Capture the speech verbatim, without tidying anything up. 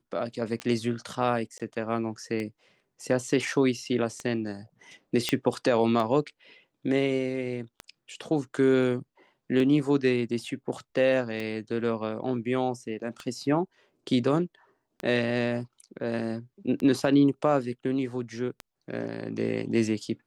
avec les ultras, et cetera. Donc c'est, c'est assez chaud ici, la scène des supporters au Maroc. Mais je trouve que le niveau des, des supporters et de leur ambiance et l'impression qu'ils donnent euh, euh, ne s'aligne pas avec le niveau de jeu euh, des, des équipes.